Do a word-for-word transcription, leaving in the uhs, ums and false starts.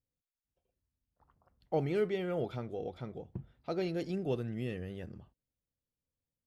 哦，《明日边缘》我看过，我看过，他跟一个英国的女演员演的嘛。